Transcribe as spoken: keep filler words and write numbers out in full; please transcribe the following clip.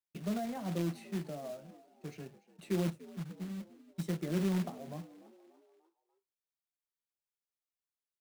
东南亚都去的，就是去过一些别的地方岛吗？